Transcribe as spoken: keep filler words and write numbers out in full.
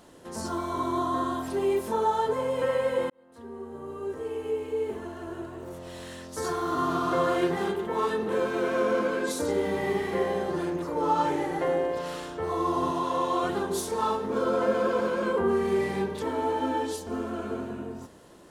Softly falling to the earth, silent wonder, still and quiet, autumn slumber, winter's birth.